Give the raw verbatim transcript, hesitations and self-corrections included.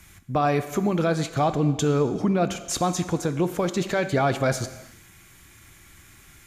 bei fünfunddreißig Grad und äh, hundertzwanzig Prozent Luftfeuchtigkeit. Ja, ich weiß, es